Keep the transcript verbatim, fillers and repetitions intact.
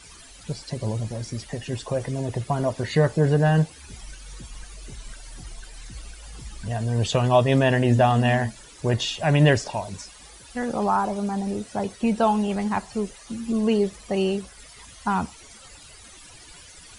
Just take a look at this, these pictures quick, and then we can find out for sure if there's a den. Yeah, and then they're showing all the amenities down there, which, I mean, there's tons. There's a lot of amenities. Like, you don't even have to leave the um,